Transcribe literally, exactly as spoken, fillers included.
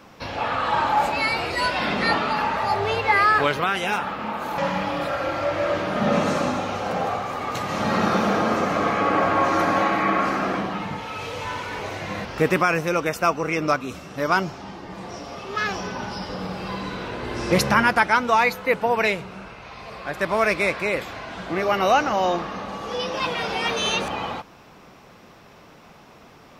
Pues vaya. ¿Qué te parece lo que está ocurriendo aquí, Evan? Están atacando a este pobre. ¿A este pobre qué? ¿Qué es? ¿Un iguanodón o...?